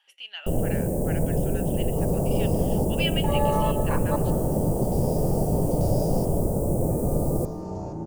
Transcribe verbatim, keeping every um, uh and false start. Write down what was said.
Destinado para para personas en esta condición. Obviamente que si tratamos